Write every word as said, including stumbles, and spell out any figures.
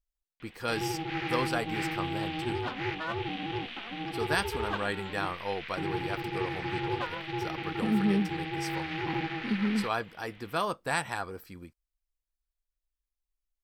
because those ideas come then too. So that's when I'm writing down, oh, by the way, you have to go to Home Depot and pick this up, or don't mm-hmm. forget to make this phone call. Mm-hmm. So I I developed that habit a few weeks